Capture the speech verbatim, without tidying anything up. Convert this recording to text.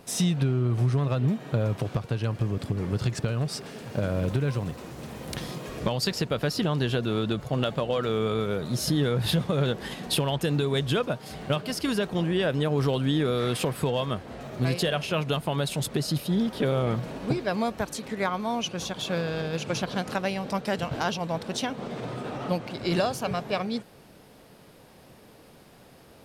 Merci de vous joindre à nous euh, pour partager un peu votre, votre expérience euh, de la journée. Bah on sait que c'est pas facile hein, déjà de, de prendre la parole euh, ici euh, sur, euh, sur l'antenne de WadeJob. Alors qu'est-ce qui vous a conduit à venir aujourd'hui euh, sur le forum ? Vous étiez à la recherche d'informations spécifiques euh... Oui, bah moi particulièrement, je recherche, euh, je recherche un travail en tant qu'agent d'entretien. Donc, et là, ça m'a permis